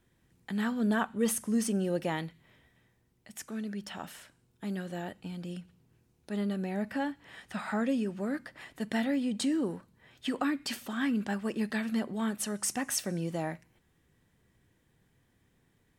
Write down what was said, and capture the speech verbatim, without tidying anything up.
And I will not risk losing you again. It's going to be tough. I know that, Andy. But in America, the harder you work, the better you do. You aren't defined by what your government wants or expects from you there.